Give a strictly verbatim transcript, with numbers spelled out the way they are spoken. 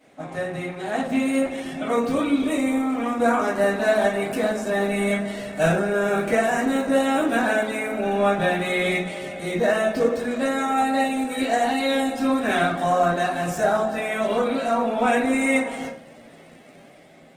معتد أثيم عتل بعد ذلك سليم أن كان ذا مال وبنين إذا تتلى عليه آياتنا قال أساطير الأولين